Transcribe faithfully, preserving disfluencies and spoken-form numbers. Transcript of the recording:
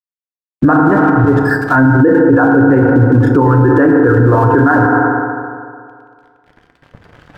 Magnetic disks and limited applications in storing the data in large amounts.